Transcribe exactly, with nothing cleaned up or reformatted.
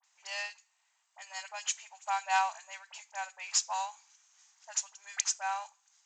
did, and then a bunch of people found out, and they were kicked out of baseball. That's what the movie's about.